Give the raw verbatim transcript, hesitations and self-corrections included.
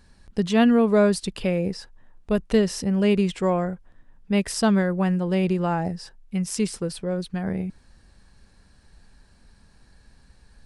The general rose decays, but this in lady's drawer makes summer when the lady lies in ceaseless rosemary.